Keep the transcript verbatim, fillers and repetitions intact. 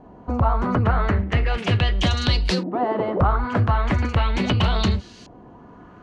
Bum bum, there goes the bed, I make you ready. Bum bum.